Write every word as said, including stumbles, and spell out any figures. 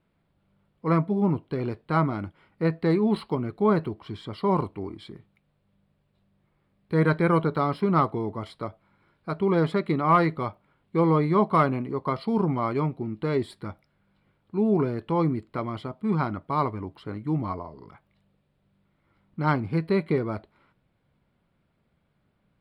Olen puhunut teille tämän, ettei uskonne koetuksissa sortuisi. Teidät erotetaan synagogasta, ja tulee sekin aika, jolloin jokainen, joka surmaa jonkun teistä, luulee toimittavansa pyhän palveluksen Jumalalle. Näin he tekevät,